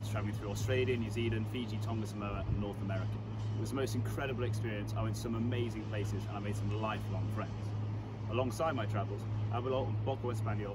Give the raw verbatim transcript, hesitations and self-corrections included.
travelling through Australia, New Zealand, Fiji, Tonga, Samoa and North America. It was the most incredible experience. I went to some amazing places and I made some lifelong friends. Alongside my travels, I have a lot of Poco Español.